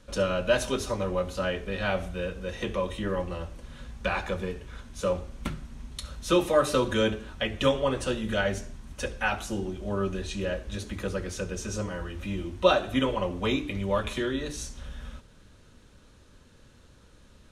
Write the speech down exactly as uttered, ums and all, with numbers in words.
Uh, that's what's on their website. They have the, the hippo here on the back of it. So, so far so good. I don't want to tell you guys to absolutely order this yet, just because, like I said, this isn't my review. But if you don't want to wait and you are curious,